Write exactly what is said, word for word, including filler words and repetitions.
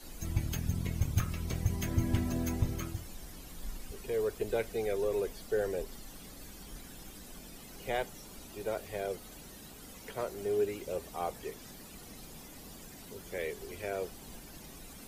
Okay, we're conducting a little experiment. Cats do not have continuity of objects. Okay, we have